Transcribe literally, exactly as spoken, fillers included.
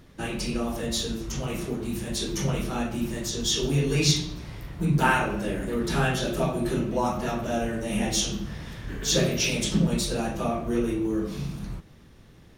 nineteen offensive, twenty-four defensive, twenty-five defensive. So we at least, we battled there. There were times I thought we could have blocked out better, and they had some second chance points that I thought really were